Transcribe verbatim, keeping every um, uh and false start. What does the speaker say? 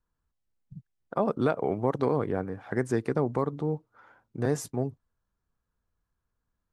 اه لا، وبرضه اه يعني حاجات زي كده، وبرضه ناس ممكن